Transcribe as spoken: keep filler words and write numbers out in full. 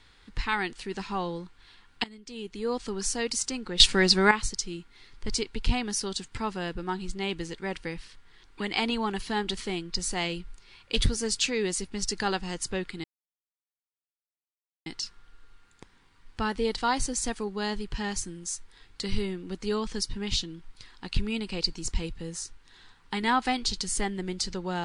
apparent through the whole, and indeed the author was so distinguished for his veracity that it became a sort of proverb among his neighbours at Redriff, when any one affirmed a thing, to say, it was as true as if Mister Gulliver had spoken it. By the advice of several worthy persons, to whom, with the author's permission, I communicated these papers, I now venture to send them into the world.